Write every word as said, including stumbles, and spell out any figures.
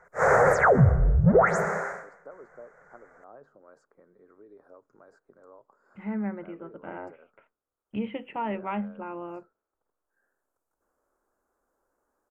That was kind of nice for my skin. It really helped my skin a lot. Home remedies are the best. You should try rice flour.